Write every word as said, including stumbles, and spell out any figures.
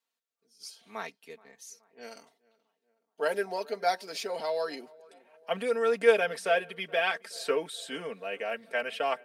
My goodness. Yeah. Brandon, welcome back to the show. How are you? I'm doing really good. I'm excited to be back so soon. Like, I'm kind of shocked